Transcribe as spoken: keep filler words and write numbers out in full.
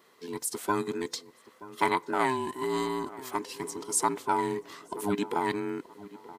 Die letzte Folge mit Reinhard May äh, fand ich ganz interessant, weil, obwohl die beiden